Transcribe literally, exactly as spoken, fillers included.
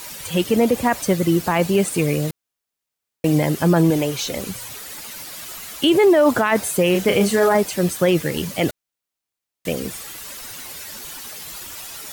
taken into captivity by the Assyrians, them among the nations. Even though God saved the Israelites from slavery and things,